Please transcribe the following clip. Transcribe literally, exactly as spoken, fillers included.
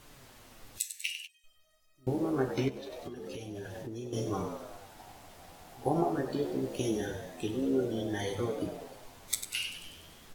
Boma madit na Kenya ni Nemo. Boma madit na Kenya kilimo ni Nairobi.